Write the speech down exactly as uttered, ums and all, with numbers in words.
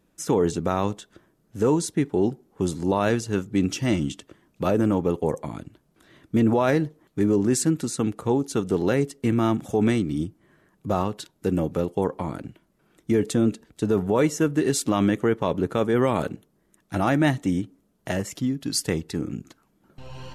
stories about those people whose lives have been changed by the Noble Quran. Meanwhile, we will listen to some quotes of the late Imam Khomeini about the Noble Quran. You're tuned to the Voice of the Islamic Republic of Iran, and I, Mahdi, ask you to stay tuned.